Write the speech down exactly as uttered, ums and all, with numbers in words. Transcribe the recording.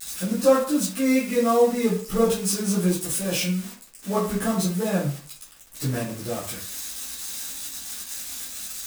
And the doctor's gig and all the appurtenances of his profession, what becomes of them? Demanded the doctor.